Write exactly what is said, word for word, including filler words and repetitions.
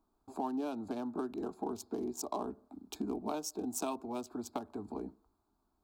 California and Vandenberg Air Force Base are to the west and southwest, respectively.